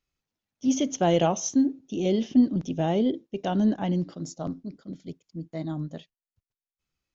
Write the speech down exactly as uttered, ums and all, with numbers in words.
Diese zwei Rassen, die Elfen und die Vail, begannen einen konstanten Konflikt miteinander.